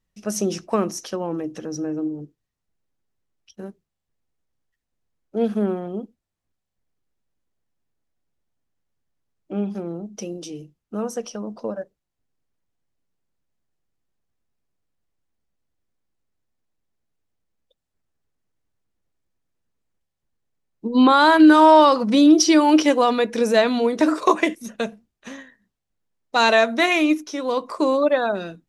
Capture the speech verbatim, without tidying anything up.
Tipo assim, de quantos quilômetros, mais ou menos? Uhum, uhum, entendi. Nossa, que loucura. Mano, vinte e um quilômetros é muita coisa. Parabéns, que loucura.